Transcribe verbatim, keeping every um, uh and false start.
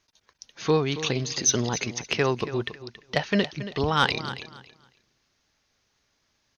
four E claims it is unlikely to kill but would definitely blind.